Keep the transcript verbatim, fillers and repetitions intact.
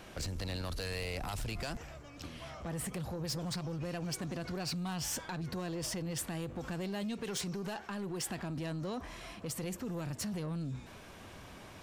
presente en el norte de África. Parece que el jueves vamos a volver a unas temperaturas más habituales en esta época del año, pero sin duda algo está cambiando. Esther Aizpuru, arratsaldeon.